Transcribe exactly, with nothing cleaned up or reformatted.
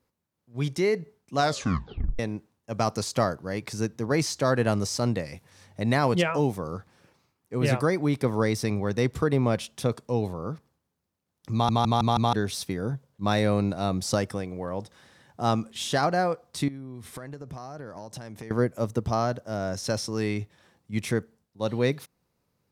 we did last week in about the start, right? Because the race started on the Sunday, and now it's yeah. over. It was yeah. a great week of racing where they pretty much took over my my my, my, my sphere, my own um, cycling world. Um, shout out to friend of the pod or all-time favorite of the pod, uh, Cecily Utrip Ludwig.